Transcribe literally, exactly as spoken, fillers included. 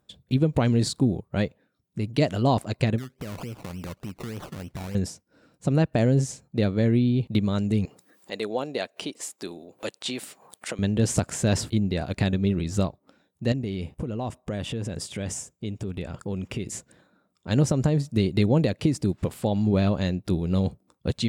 even primary school, right? They get a lot of academic pressure from their teachers and parents. Sometimes parents, they are very demanding and they want their kids to achieve tremendous success in their academic result. Then they put a lot of pressures and stress into their own kids. I know sometimes they, they want their kids to perform well and to, you know, achieve